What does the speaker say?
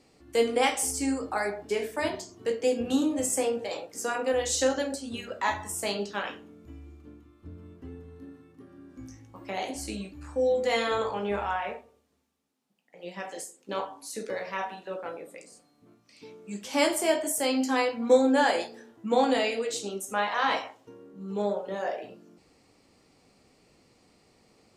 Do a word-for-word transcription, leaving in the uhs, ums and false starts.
The next two are different, but they mean the same thing. So I'm going to show them to you at the same time. Okay, so you pull down on your eye and you have this not super happy look on your face. You can say at the same time, mon œil. Mon œil, which means my eye. Mon œil.